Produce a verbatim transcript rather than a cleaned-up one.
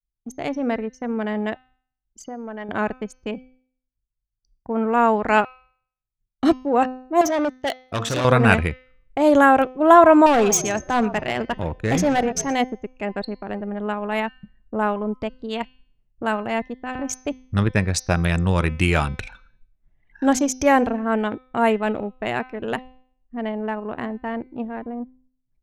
Esimerkiksi semmoinen, semmoinen artisti kuin Laura... Apua, mä en saa nyt... Onko se Laura Närhi? Ei, Laura, Laura Moisio Tampereelta. Okay. Esimerkiksi hänestä tykkään tosi paljon tämmöinen laulaja, laulun tekijä, laulaja, kitaristi. No mitenkäs tämä meidän nuori Diandra? No siis Diandrahan on aivan upea kyllä. Hänen lauluääntään ihailen.